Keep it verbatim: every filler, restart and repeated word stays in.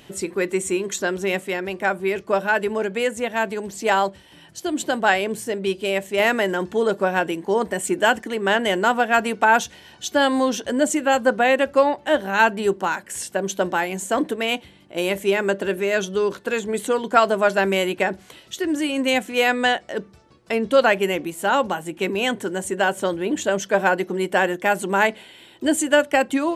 cinquenta e cinco, estamos em F M em Cabo Verde com a Rádio Morabeza e a Rádio Comercial. Estamos também em Moçambique em F M, em Nampula com a Rádio Encontro, na cidade de Climane, em Nova Rádio Paz. Estamos na cidade da Beira com a Rádio Pax. Estamos também em São Tomé, em F M, através do retransmissor local da Voz da América. Estamos ainda em F M em toda a Guiné-Bissau, basicamente, na cidade de São Domingos. Estamos com a Rádio Comunitária de Casumai, na cidade de Catiú